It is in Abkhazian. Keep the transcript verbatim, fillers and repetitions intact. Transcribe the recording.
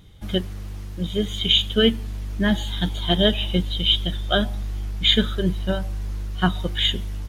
Ҭакԥзы сышьҭоит, нас ҳацҳаражәҳәаҩцәа шьҭахьҟа ишыхынҳәуа ҳахәаԥшып.